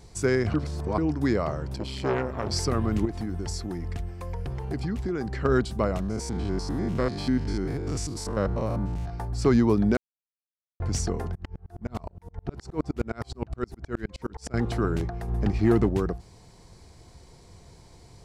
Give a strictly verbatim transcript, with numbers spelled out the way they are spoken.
Say how thrilled we are to share our sermon with you this week. If you feel encouraged by our messages, we invite you to hit the subscribe button so you will never miss an episode. Now, let's go to the National Presbyterian Church Sanctuary and hear the word of God.